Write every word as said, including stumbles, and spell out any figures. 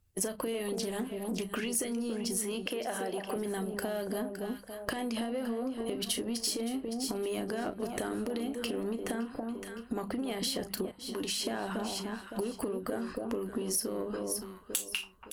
za kweyongyera degrees enyingi ziike ahari ikumi na mukaaga kandi habeho ebicu bikye omuyaga utambure kilomita makumi ashatu buri shaaha gurikuruga burugwizooba.